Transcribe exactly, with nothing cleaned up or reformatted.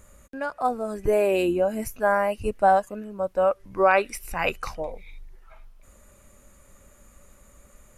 Uno o dos de ellos están equipados con el motor Bright Cycle.